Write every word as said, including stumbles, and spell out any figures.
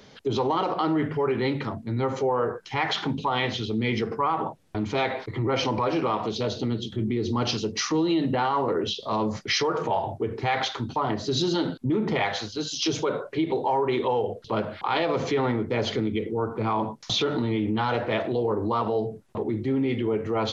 There's a lot of unreported income, and therefore tax compliance is a major problem. In fact, the Congressional Budget Office estimates it could be as much as a trillion dollars of shortfall with tax compliance. This isn't new taxes. This is just what people already owe. But I have a feeling that that's going to get worked out, certainly not at that lower level. But we do need to address